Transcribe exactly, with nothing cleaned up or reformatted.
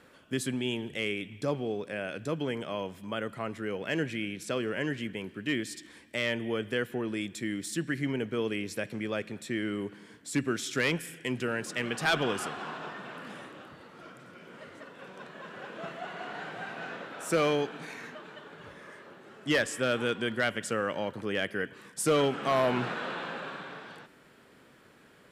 This would mean a double, uh, a doubling of mitochondrial energy, cellular energy being produced, and would therefore lead to superhuman abilities that can be likened to super strength, endurance, and metabolism. So, yes, the, the, the graphics are all completely accurate. So, um,